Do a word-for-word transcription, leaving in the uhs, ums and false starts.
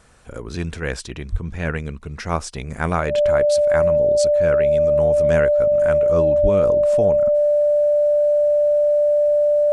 Herr was interested in comparing and contrasting allied types of animals occurring in the North American and Old World fauna.